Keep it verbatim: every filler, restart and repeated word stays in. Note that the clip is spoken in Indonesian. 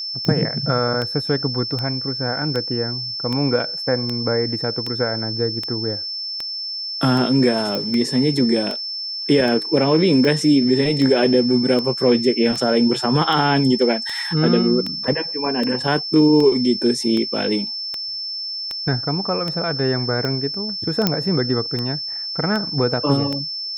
apa ya eh, sesuai kebutuhan perusahaan berarti yang kamu nggak standby di satu perusahaan aja gitu ya. Uh, enggak, biasanya juga ya kurang lebih enggak sih. Biasanya juga ada beberapa project yang saling bersamaan gitu kan. Ada Hmm. kadang cuma ada satu gitu sih paling. Nah, kamu kalau misal ada yang bareng gitu, susah nggak sih bagi waktunya? Karena buat aku ya, Uh,